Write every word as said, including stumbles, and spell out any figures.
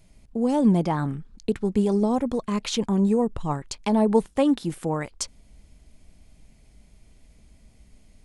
Well, madame, it will be a laudable action on your part, and I will thank you for it.